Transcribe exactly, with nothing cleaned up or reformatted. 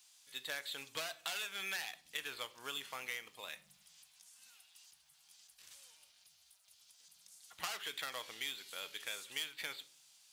detection, but other than that, it is a really fun game to play. I probably should have turned off the music though, because music tends to